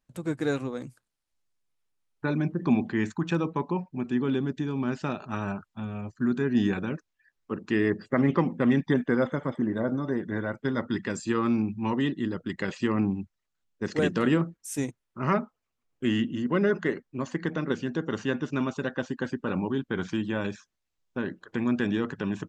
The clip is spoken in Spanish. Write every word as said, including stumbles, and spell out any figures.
¿Tú qué crees, Rubén? Realmente como que he escuchado poco, como te digo, le he metido más a, a, a Flutter y a Dart, porque pues, también, como- también te, te da esa facilidad, ¿no? De, de darte la aplicación móvil y la aplicación de Web, escritorio. sí. Ajá. Y, y bueno, que no sé qué tan reciente, pero sí, antes nada más era casi casi para móvil, pero sí ya es, eh, tengo entendido que también se